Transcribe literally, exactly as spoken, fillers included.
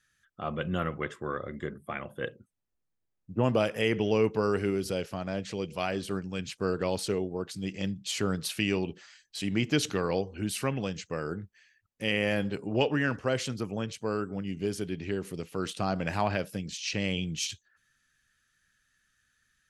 uh, but none of which were a good final fit. Joined by Abe Loper, who is a financial advisor in Lynchburg, also works in the insurance field. So you meet this girl who's from Lynchburg. And what were your impressions of Lynchburg when you visited here for the first time, and how have things changed?